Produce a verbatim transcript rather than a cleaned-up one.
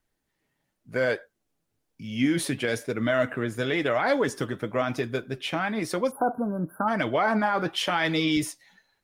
that you suggest that America is the leader. I always took it for granted that the Chinese, so what's happening in China? Why are now the Chinese